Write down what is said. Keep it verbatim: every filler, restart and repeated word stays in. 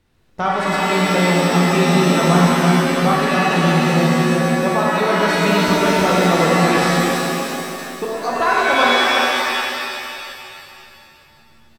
Tapos sasabihin tayo, ang daily naman, bakit ang daily mo? Dapat you are just being superficial in our ways. So, ang tayo naman,